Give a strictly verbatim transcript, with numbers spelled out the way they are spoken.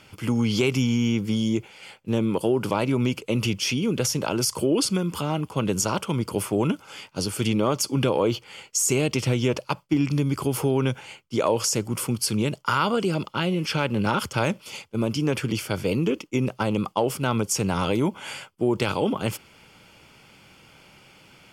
Blue Yeti, wie einem Rode Videomic N T G und das sind alles Großmembran-Kondensatormikrofone, also für die Nerds unter euch sehr detailliert abbildende Mikrofone, die auch sehr gut funktionieren, aber die haben einen entscheidenden Nachteil, wenn man die natürlich verwendet in einem Aufnahmeszenario, wo der Raum einfach